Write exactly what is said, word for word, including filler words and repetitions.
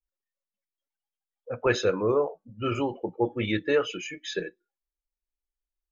Après sa mort, deux autres propriétaires se succèdent.